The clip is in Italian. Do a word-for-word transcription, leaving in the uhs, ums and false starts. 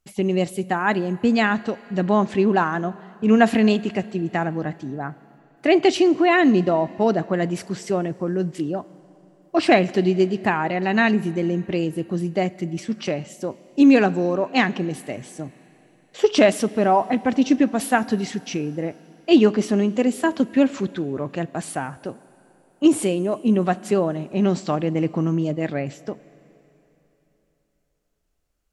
universitario è impegnato da buon friulano in una frenetica attività lavorativa. trentacinque anni dopo, da quella discussione con lo zio, ho scelto di dedicare all'analisi delle imprese cosiddette di successo il mio lavoro e anche me stesso. Successo però è il participio passato di succedere e io, che sono interessato più al futuro che al passato, insegno innovazione e non storia dell'economia del resto